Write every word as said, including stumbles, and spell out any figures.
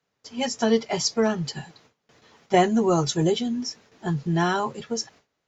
He had studied Esperanto, then the world's religions, and now it was